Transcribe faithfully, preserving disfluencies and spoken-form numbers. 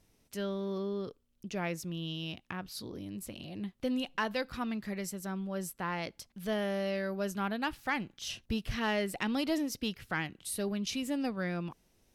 still drives me absolutely insane. Then the other common criticism was that there was not enough French, because Emily doesn't speak French. So when she's in the room,